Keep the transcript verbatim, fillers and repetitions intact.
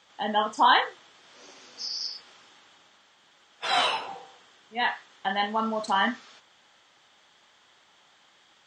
another time. Yeah, and then one more time.